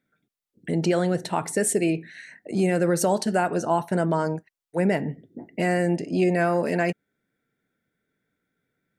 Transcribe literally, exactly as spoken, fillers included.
and dealing with toxicity, you know, the result of that was often among women. And, you know, and I